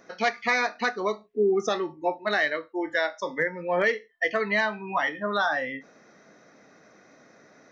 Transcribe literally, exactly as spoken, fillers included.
ถ้าถ้าถ้าเกิดว่ากูสรุปงบเมื่อไหร่แล้วกูจะส่งไปให้มึงว่าเฮ้ยไอ้เท่านี้มึงไหวได้เท่าไหร่